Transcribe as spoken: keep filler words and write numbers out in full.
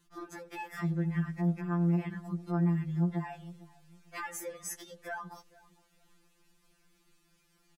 ไขปัญหาต่างๆในอนาคตต่อหน้านี้ได้ทางเซเลนสกี้กล่าว